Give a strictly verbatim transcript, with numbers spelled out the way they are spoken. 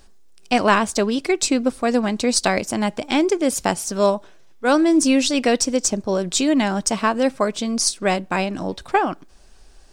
It lasts a week or two before the winter starts, and at the end of this festival, Romans usually go to the temple of Juno to have their fortunes read by an old crone.